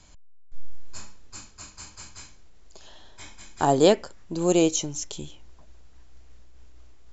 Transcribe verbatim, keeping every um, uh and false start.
олег двуреченский